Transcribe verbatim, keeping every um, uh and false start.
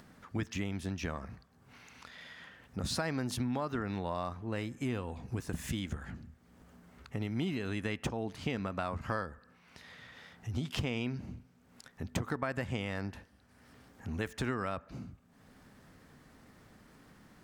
with James and John. Now Simon's mother-in-law lay ill with a fever, and immediately they told him about her. And he came and took her by the hand and lifted her up.